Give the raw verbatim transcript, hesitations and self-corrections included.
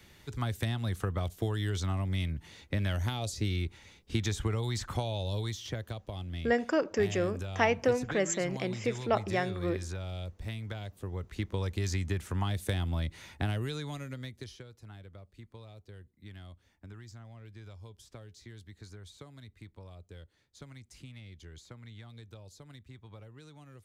with my family for about four years, and I don't mean in their house. He he just would always call, always check up on me. Lengkok tujuh, and, uh, Tai Tung Crescent and Fifth Lok Yang Road. Is uh, paying back for what people like Izzy did for my family, and I really wanted to make this show tonight about people out there, you know. And the reason I wanted to do the Hope Starts Here is because there are so many people out there, so many teenagers, so many young adults, so many people. But I really wanted to